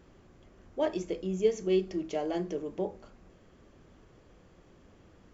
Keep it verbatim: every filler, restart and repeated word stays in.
what is the easiest way to Jalan Terubok